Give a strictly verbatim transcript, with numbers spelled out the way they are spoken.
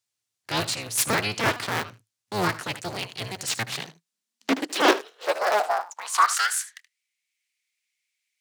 Go to smarty dot com or click the link in the description. At the top, for the resources.